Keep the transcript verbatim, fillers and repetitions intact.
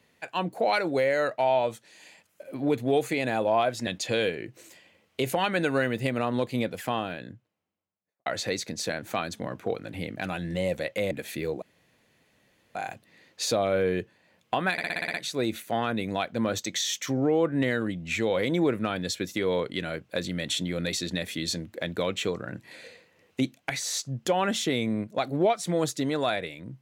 I'm quite aware of, with Wolfie in our lives now too, if I'm in the room with him and I'm looking at the phone, as far as he's concerned, phone's more important than him, and I never ever feel that. So I'm actually finding like the most extraordinary joy, and you would have known this with your, you know, as you mentioned, your nieces, nephews and, and godchildren, the astonishing, like what's more stimulating